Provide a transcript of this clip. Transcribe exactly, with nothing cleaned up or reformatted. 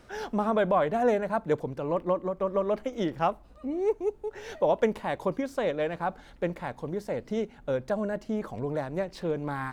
มาบ่อยๆได้เลยนะครับเดี๋ยวผมจะลดลดลดลดลดลดให้อีกครับบอกว่าเป็นแขกคนพิเศษเลยนะครับเป็นแขกคนพิเศษที่เจ้าหน้าที่ของโรงแรมเนี่ยเชิญมา